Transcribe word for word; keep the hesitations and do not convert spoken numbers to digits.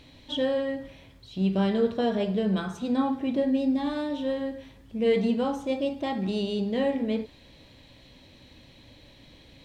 Je suivre un autre règlement, sinon plus de ménage. Le divorce est rétabli, ne le mets